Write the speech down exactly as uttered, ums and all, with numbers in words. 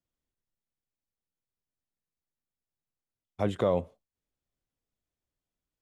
Radical.